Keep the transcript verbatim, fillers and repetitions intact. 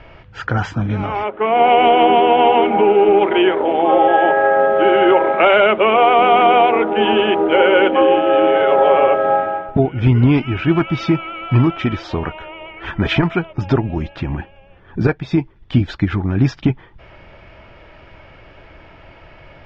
с красным вином. О вине и живописи минут через сорок. Начнем же с другой темы. Записи киевской журналистки